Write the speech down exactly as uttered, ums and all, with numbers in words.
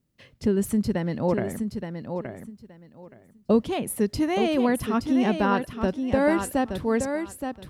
To listen to them in order. To listen to them in order. Listen to them in order. Okay, so today okay, we're so talking today about we're talking the third about step the towards third step